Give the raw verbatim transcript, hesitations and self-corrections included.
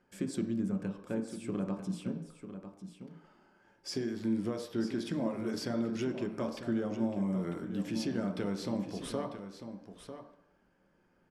fait celui des interprètes sur la partition, sur la partition. C'est une vaste question. C'est un objet qui est particulièrement euh, difficile et intéressant pour ça.